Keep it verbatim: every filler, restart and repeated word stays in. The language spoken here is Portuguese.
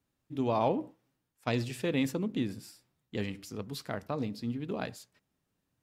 Individual faz diferença no business. E a gente precisa buscar talentos individuais.